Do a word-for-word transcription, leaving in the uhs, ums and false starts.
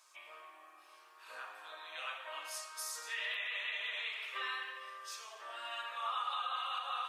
Happily I must stay and Joanna.